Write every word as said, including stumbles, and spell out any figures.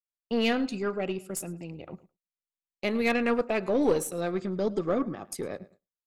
and you're ready for something new. And we got to know what that goal is so that we can build the roadmap to it.